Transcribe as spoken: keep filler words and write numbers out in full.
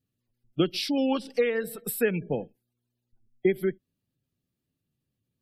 The truth is simple. If we